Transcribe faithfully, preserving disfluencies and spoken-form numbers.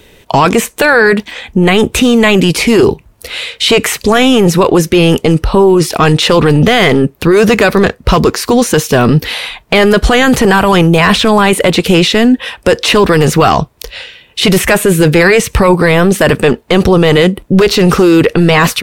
August third, nineteen ninety-two. She explains what was being imposed on children then through the government public school system and the plan to not only nationalize education, but children as well. She discusses the various programs that have been implemented, which include mass